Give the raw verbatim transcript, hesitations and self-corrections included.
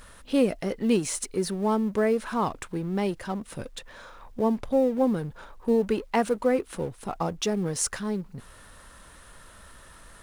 Here at least is one brave heart we may comfort, one poor woman who will be ever grateful for our generous kindness.